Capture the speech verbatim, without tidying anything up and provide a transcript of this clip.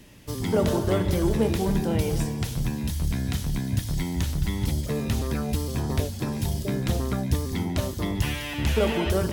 locutor t v punto es. Locutor